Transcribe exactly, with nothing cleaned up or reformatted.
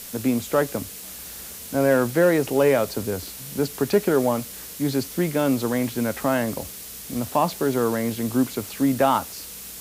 the beam strike them. Now there are various layouts of this. This particular one uses three guns arranged in a triangle, and the phosphors are arranged in groups of three dots.